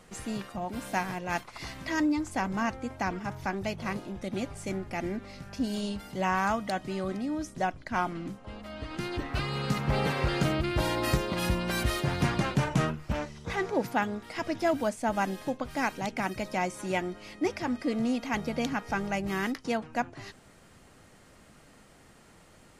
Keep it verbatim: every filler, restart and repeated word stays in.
สี่ของสหรัฐท่านยังสามารถติดตามรับฟังได้ทางอินเทอร์เน็ตเช่นกันที่ ลาว ดอท วี โอ นิวส์ ดอท คอม ท่านผู้ฟังข้าพเจ้าบัวสวรรค์ผู้ประกาศรายการกระจายเสียงในค่ำคืนนี้ท่านจะได้รับฟังรายงานเกี่ยวกับ